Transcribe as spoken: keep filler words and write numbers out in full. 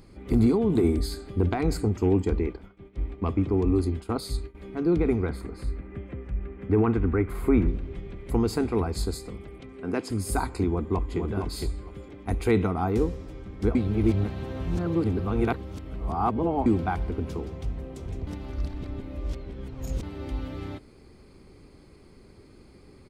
In the old days, the banks controlled your data, but people were losing trust and they were getting restless. They wanted to break free from a centralized system, and that's exactly what blockchain what does. Blockchain. At Trade dot i o, we're giving you back the control.